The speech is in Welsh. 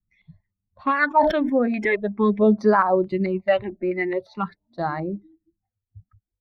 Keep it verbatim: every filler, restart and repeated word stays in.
Pa fath o fwyd oedd y bobl dlawd yn ei dderbyn yn y slotau?